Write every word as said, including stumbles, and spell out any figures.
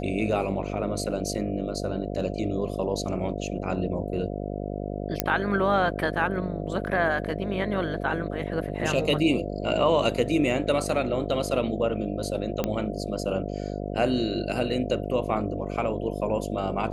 يجي على مرحلة مثلا سن مثلا التلاتين ويقول خلاص أنا ما عدتش متعلم أو كده. التعلم اللي هو كتعلم مذاكرة أكاديمي يعني، ولا تعلم أي حاجة في الحياة مش عموما؟ أكاديمي، اه أكاديمي. يعني أنت مثلا لو أنت مثلا مبرمج مثلا، أنت مهندس مثلا، هل هل أنت بتقف عند مرحلة وتقول خلاص ما ما